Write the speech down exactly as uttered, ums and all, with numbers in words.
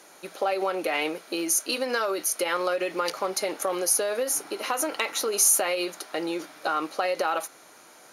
you play one game is, even though it's downloaded my content from the servers, it hasn't actually saved a new um, player data